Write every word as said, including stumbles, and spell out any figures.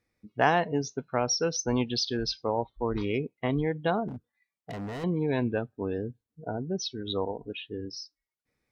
That is the process. Then you just do this for all forty-eight and you're done. And then you end up with uh, this result, which is